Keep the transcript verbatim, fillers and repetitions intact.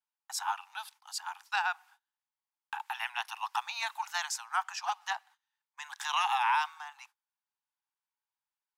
أسعار النفط، أسعار الذهب، العملات الرقمية، كل ذلك سنناقش وأبدأ من قراءة عامة